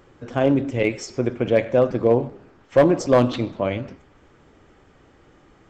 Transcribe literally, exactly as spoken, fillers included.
the time it takes for the projectile to go from its launching point